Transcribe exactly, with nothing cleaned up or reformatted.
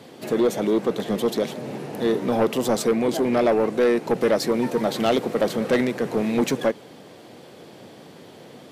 Ministerio de Salud y Protección Social. Eh, nosotros hacemos una labor de cooperación internacional, de cooperación técnica con muchos países.